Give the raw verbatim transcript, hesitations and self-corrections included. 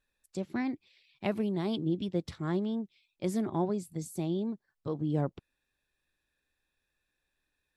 different every night. Maybe the timing isn't always the same, but we are